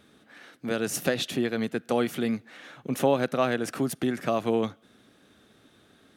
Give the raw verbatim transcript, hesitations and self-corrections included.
Wir werden das Fest feiern mit den Täuflingen. Und vorher dran hat er ein cooles Bild von